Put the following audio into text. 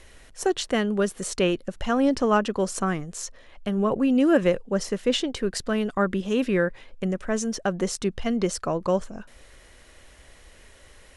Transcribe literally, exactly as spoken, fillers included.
Such then was the state of paleontological science, and what we knew of it was sufficient to explain our behavior in the presence of this stupendous Golgotha.